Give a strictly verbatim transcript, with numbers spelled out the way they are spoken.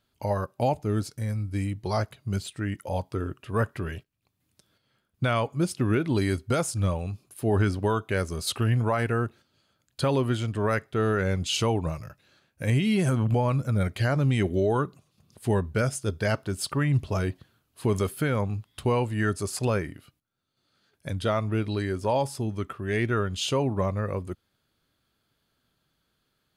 are authors in the Black Mystery Author Directory. Now, Mister Ridley is best known for his work as a screenwriter, television director, and showrunner. And he has won an Academy Award for Best Adapted Screenplay for the film twelve years a Slave. And John Ridley is also the creator and showrunner of the